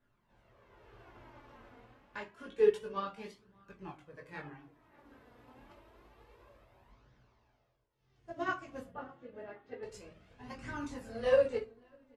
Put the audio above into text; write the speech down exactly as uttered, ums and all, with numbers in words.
I could go to the market, but not with a camera. The market was bustling with activity, and the counters loaded